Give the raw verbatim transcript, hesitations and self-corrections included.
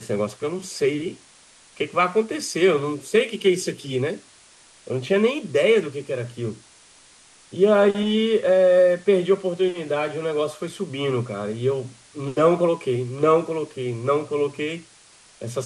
esse negócio, porque eu não sei o que, que vai acontecer, eu não sei o que, que é isso aqui, né? Eu não tinha nem ideia do que, que era aquilo. E aí, é, perdi a oportunidade, o negócio foi subindo, cara. E eu não coloquei, não coloquei, não coloquei. Essa